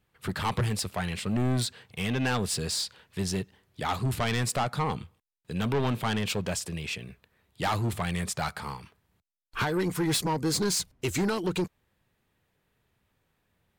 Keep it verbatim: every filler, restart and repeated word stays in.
For comprehensive financial news and analysis, visit yahoo finance dot com, the number one financial destination, yahoo finance dot com. Hiring for your small business? If you're not looking